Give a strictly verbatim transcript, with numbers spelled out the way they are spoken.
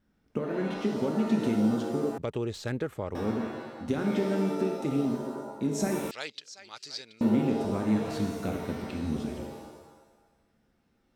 Tournament چہِ گۄڈنِچہِ گیمہِ منٛز کوٚر بطور سینٹر فاروٲرڈ دھیان چندن تہٕ تِہنٛدۍ انسائٹ رائٹ میٖلِتھ واریاہ اصل کارکردگی مظٲہرٕ۔